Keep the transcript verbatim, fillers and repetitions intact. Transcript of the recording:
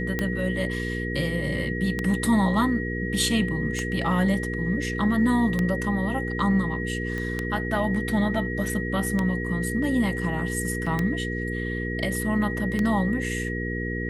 da böyle e, bir buton olan bir şey bulmuş, bir alet bulmuş ama ne olduğunu da tam olarak anlamamış. Hatta o butona da basıp basmamak konusunda yine kararsız kalmış. E sonra tabii ne olmuş?